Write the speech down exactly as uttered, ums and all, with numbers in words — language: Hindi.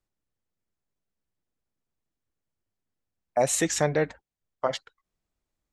S six hundred first.